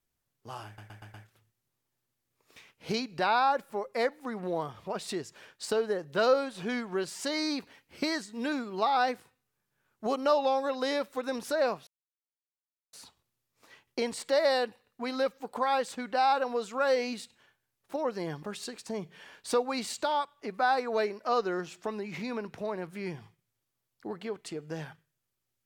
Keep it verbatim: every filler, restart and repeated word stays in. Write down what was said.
life. He died for everyone. Watch this. So that those who receive his new life will no longer live for themselves. Instead, we live for Christ who died and was raised for them. Verse sixteen. So we stop evaluating others from the human point of view. We're guilty of that.